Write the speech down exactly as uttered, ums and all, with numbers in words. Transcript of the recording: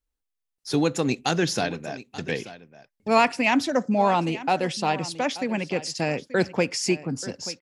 So what's on the other side of that debate? Well, actually, I'm sort of more on the other side, especially when it gets to earthquake sequences.